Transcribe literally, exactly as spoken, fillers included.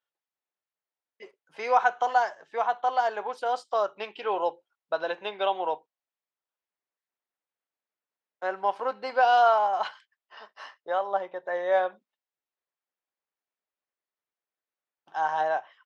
في في واحد طلّع في واحد طلّع اللبوسة يا اسطى اتنين كيلو وربع بدل اتنين جرام وربع. المفروض دي بقى يالّا هي كانت أيام. آه